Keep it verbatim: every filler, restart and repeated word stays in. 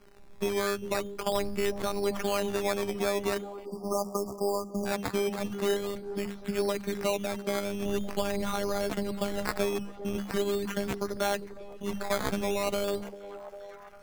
Word by calling dibs on which line they wanted to go, but number four and two and three. These feel like they fell back then and we're playing high rise and you're playing up stage. These feel really transferred back. We question a lot of